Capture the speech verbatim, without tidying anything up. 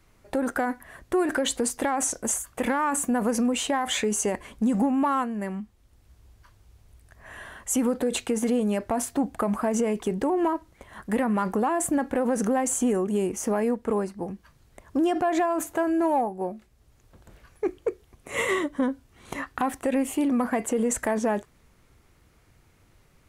Только, только что страс, страстно возмущавшийся негуманным, с его точки зрения, поступком хозяйки дома, громогласно провозгласил ей свою просьбу. «Мне, пожалуйста, ногу!» Авторы фильма хотели сказать: